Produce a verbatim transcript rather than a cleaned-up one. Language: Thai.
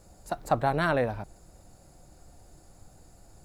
สัปดาห์หน้าเลยเหรอครับ